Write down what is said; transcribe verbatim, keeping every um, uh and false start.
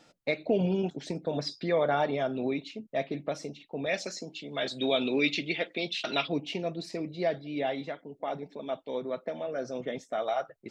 É comum os sintomas piorarem à noite, é aquele paciente que começa a sentir mais dor à noite, de repente, na rotina do seu dia a dia, aí já com quadro inflamatório, até uma lesão já instalada,